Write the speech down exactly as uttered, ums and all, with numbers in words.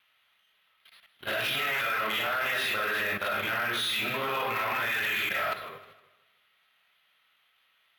La chimica cromiale si presenta a binario singolo non elettrificato.